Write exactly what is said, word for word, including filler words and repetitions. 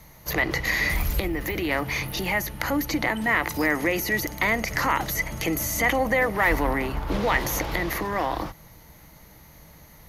In the video, he has posted a map where racers and cops can settle their rivalry once and for all.